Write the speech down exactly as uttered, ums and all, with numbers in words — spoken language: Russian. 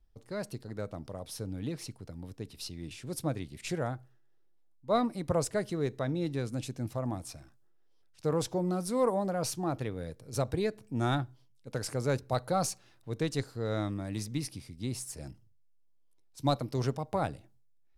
подкасте, когда там про обсценную лексику, там вот эти все вещи. Вот смотрите, вчера бам, и проскакивает по медиа, значит, информация, что Роскомнадзор, он рассматривает запрет на, так сказать, показ вот этих э, лесбийских и гей-сцен. С матом-то уже попали.